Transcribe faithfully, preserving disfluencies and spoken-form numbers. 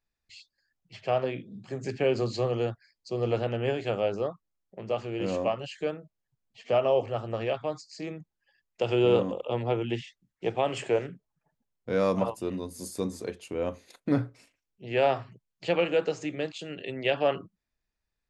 Ich, ich plane prinzipiell so, so eine, so eine Lateinamerika-Reise und dafür will ich Ja, Spanisch können. Ich plane auch nach, nach Japan zu ziehen. ja, Dafür ähm, halt will ich Japanisch können. ja, macht Sinn, Ähm, sonst ist, sonst ist echt schwer. ja, ich habe halt gehört, dass die Menschen in Japan